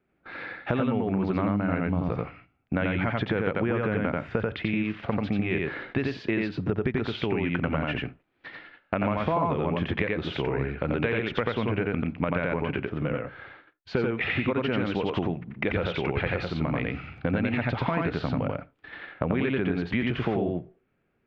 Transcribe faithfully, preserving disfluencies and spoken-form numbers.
Helen Morgan was an unmarried mother. Now, you have to go back, we are going back thirty-something years. This is the biggest story you can imagine. And my father wanted to get the story, and the Daily Express wanted it, and my dad wanted it for the Mirror. So he got a journalist what's called get her story, pay her some money, and then he had to hide it somewhere. And we lived in this beautiful